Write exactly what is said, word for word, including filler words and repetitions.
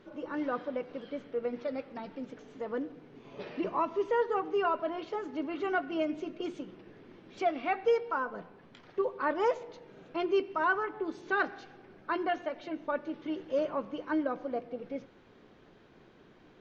The Unlawful Activities Prevention Act nineteen sixty-seven, the officers of the Operations Division of the N C T C shall have the power to arrest and the power to search under Section forty-three A of the Unlawful Activities